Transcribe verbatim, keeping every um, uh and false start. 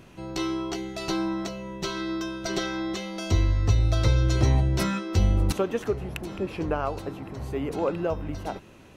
So I just got to use completion now, as you can see. What a lovely tattoo.